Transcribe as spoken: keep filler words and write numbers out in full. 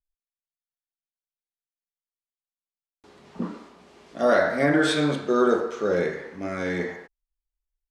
All right, Anderson's Bird of Prey, my